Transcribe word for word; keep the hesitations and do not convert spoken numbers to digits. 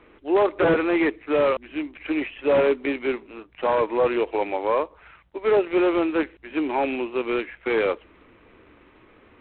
Bunlar dərinə getdilər. Bizim bütün işçiləri bir-bir çağırdılar yoxlamağa. Bu biraz belə məndə bizim hamımızda belə şübhə yaratdı.